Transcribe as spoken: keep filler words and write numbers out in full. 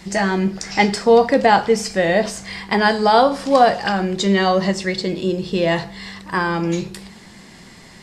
Um, and talk about this verse. And I love what um, Janelle has written in here. Um,